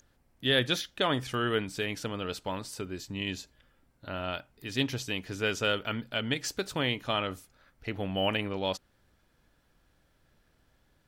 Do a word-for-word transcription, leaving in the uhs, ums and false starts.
Yeah, just going through and seeing some of the response to this news uh, is interesting because there's a, a, a mix between kind of people mourning the loss